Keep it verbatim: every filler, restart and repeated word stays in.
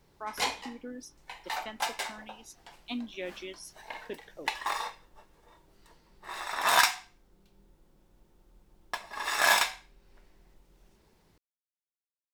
prosecutors, defense attorneys, and judges could cope.